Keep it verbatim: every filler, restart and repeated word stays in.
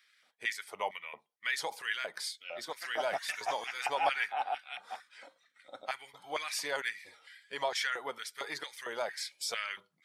He's a phenomenon. Mate, he's got three legs. Yeah. He's got three legs. There's not there's not many. And well, Lassione, he might share it with us, but he's got three legs. So